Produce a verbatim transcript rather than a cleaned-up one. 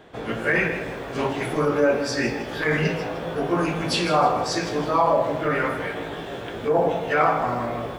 degrés. Donc il faut le réaliser très vite. Donc on dit que c'est trop tard, on ne peut plus rien faire. Donc il y a un